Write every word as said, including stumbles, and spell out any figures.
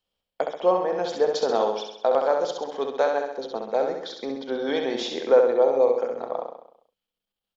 Actualment es llancen ous, a vegades confrontant actes vandàlics i introduint així l'arribada del Carnaval.